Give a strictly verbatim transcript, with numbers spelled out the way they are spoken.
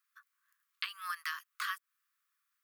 ꯑꯩꯉꯣꯟꯗ ꯊꯥ